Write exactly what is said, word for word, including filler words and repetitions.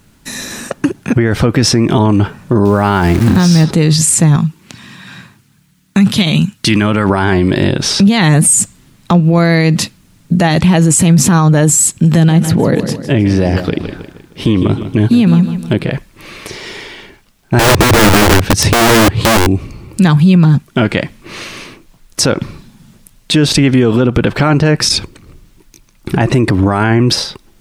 We are focusing on rhymes. Ah, meu Deus do céu. Okay. Do you know what a rhyme is? Yes. A word that has the same sound as the next word. Exactly. Rima. Yeah? Rima. Okay. I don't know if it's rima or rimo. No, rima. Okay. So, just to give you a little bit of context, I think rhymes